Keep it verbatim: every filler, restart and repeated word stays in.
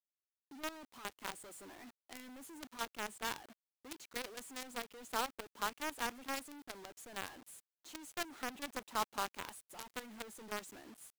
you're a podcast listener, and this is a podcast ad. Reach great listeners like yourself with podcast advertising from Libsyn Ads. Choose from hundreds of top podcasts offering host endorsements.